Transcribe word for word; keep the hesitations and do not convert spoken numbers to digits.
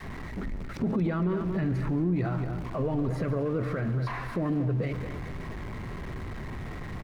Fukuyama and Furuya, along with several other friends, formed the band.